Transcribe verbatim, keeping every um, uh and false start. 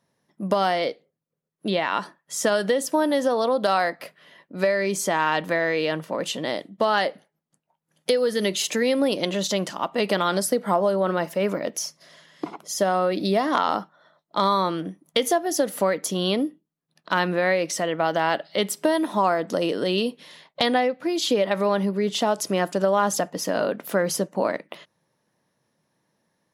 But yeah, so this one is a little dark, very sad, very unfortunate, but it was an extremely interesting topic and honestly probably one of my favorites. So yeah, um, it's episode fourteen. I'm very excited about that. It's been hard lately, and I appreciate everyone who reached out to me after the last episode for support.